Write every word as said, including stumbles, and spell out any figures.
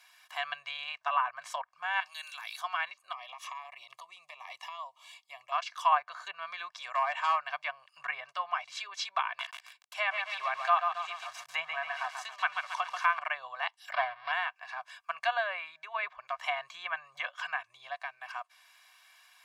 แทนมันดีตลาดมันสดมากเงินไหลเข้ามานิดหน่อยราคาเหรียญก็วิ่งไปหลายเท่าอย่าง Dogecoin ก็ขึ้นมาไม่รู้กี่ร้อยเท่านะครับอย่างเหรียญตัวใหม่ที่ชื่อว่าชิบะเนี่ยแค่ไม่กี่วันก็ ยี่สิบถึงสามสิบ เด้งแล้วนะครับซึ่งมันค่อนข้างเร็วและแรงมากนะครับมันก็เลยด้วยผลตอบแทนที่มันเยอะขนาดนี้แล้วกันนะครับ